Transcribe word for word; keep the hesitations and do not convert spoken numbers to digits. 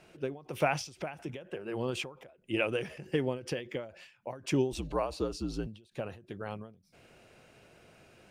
They want the fastest path to get there. They want a shortcut. You know, they, they want to take uh, our tools and processes and just kind of hit the ground running.